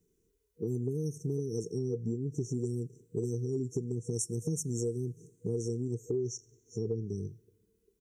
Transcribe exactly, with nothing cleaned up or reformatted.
آن وقت مرا از آب بیرون کشیدند و در حالی که نفس نفس می‌زدم بر زمین خشک خواباندند.